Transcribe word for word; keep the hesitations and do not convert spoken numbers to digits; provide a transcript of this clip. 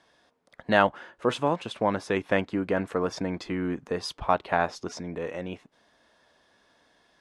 Now, first of all, just want to say thank you again for listening to this podcast, listening to any